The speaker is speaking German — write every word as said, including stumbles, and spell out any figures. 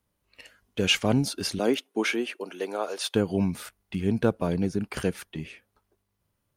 Der Schwanz ist leicht buschig und länger als der Rumpf, die Hinterbeine sind kräftig.